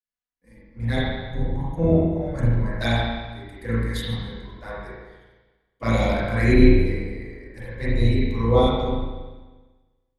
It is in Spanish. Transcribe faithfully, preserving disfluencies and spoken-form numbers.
Eh, mira, ¿vos cómo, cómo me recomendás? Que, que creo que eso es muy importante para, para ir, eh, de repente ir probando.